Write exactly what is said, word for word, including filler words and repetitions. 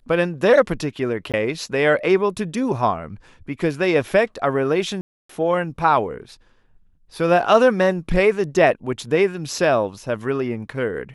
But in their particular case, they are able to do harm because they affect our relations with foreign powers, so that other men pay the debt which they themselves have really incurred.